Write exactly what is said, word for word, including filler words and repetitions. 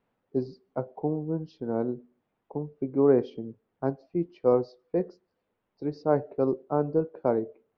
is a conventional configuration and features fixed tricycle undercarriage.